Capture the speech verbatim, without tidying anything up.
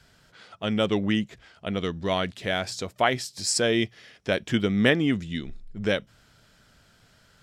Another week, another broadcast. Suffice to say that to the many of you that